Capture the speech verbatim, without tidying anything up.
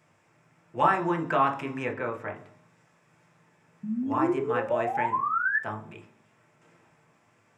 Why wouldn't God give me a girlfriend? Why did my boyfriend dump me?